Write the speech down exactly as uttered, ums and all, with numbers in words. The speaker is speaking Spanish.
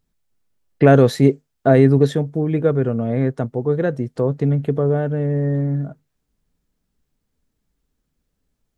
Claro, sí, hay educación pública, pero no es, tampoco es gratis. Todos tienen que pagar. eh,